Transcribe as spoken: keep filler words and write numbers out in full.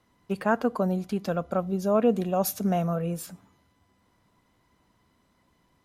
Pubblicato con il titolo provvisorio di "Lost Memories".